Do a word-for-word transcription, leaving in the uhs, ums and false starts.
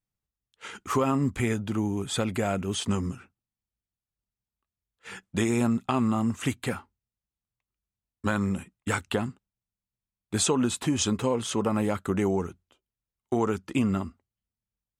Juan Pedro Salgados nummer. Det är en annan flicka. Men jackan? Det såldes tusentals sådana jackor det året. Året innan.